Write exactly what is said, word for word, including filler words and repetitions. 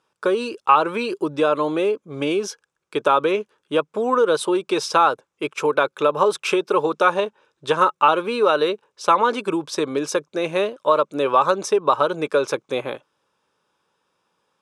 कई आरवी उद्यानों में मेज़, किताबें या पूर्ण रसोई के साथ एक छोटा क्लबहाउस क्षेत्र होता है जहाँ आरवी वाले सामाजिक रूप से मिल सकते हैं और अपने वाहन से बाहर निकल सकते हैं।